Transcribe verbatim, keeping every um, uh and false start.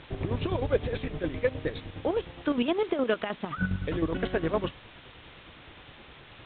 Incluso V C S inteligentes. Uy, tú vienes de Eurocasa. En Eurocasa llevamos